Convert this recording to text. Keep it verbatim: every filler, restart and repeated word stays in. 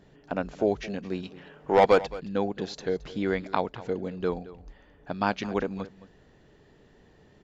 and unfortunately, Robert noticed her peering out of her window. Imagine what it must